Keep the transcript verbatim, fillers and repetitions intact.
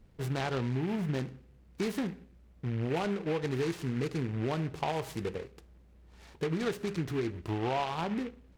Lives Matter movement isn't one organization making one policy debate. That we are speaking to a broad